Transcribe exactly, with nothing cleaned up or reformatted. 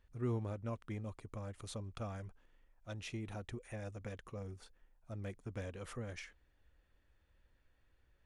The room had not been occupied for some time, and she'd had to air the bedclothes and make the bed afresh.